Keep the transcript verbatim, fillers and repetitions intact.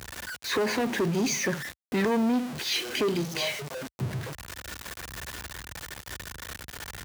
soixante-dix Lomic Pielic.